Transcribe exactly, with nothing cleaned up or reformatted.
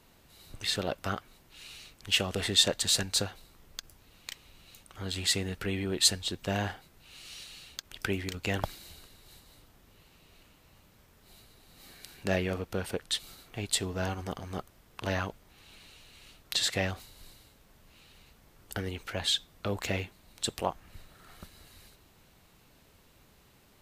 We select that, ensure this is set to center. As you can see in the preview, it's centered there. You preview again. There you have a perfect A tool there on that on that layout to scale, and then you press OK to plot.